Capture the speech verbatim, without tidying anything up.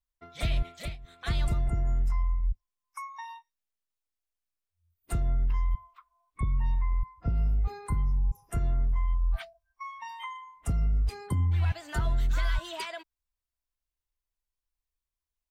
Yeah, yeah, I am a